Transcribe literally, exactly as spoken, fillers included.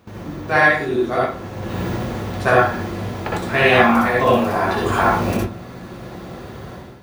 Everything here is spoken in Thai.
ได้คือก็จะพยายามให้ตรงเวลาทุกครั้ง